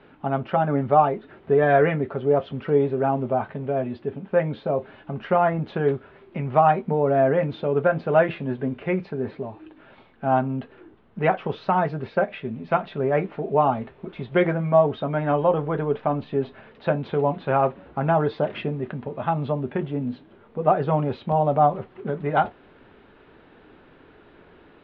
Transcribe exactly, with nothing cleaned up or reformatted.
and I'm trying to invite the air in because we have some trees around the back and various different things, so I'm trying to invite more air in. So the ventilation has been key to this loft, and the actual size of the section is actually eight foot wide, which is bigger than most. I mean, a lot of Widowwood fanciers tend to want to have a narrow section, they can put their hands on the pigeons, but that is only a small amount of the